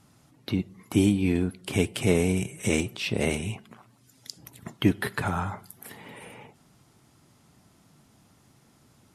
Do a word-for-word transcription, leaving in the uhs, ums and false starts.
D U K K H A, dukkha.